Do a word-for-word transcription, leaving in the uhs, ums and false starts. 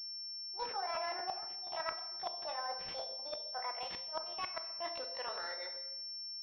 Di Fura non mi trova che sia oggi di epoca preistorica ma soprattutto romana.